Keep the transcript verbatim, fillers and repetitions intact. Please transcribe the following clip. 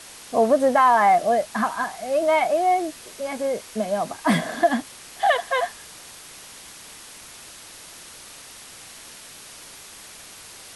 我不知道哎、我好啊，应该应该应该是没有吧？